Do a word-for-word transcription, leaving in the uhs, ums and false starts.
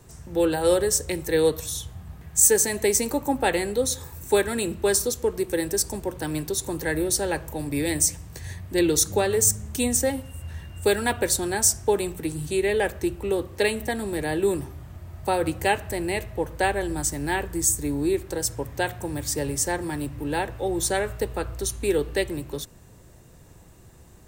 voladores, entre otros. sesenta y cinco comparendos fueron impuestos por diferentes comportamientos contrarios a la convivencia, de los cuales quince fueron a personas por infringir el artículo treinta numeral uno, fabricar, tener, portar, almacenar, distribuir, transportar, comercializar, manipular o usar artefactos pirotécnicos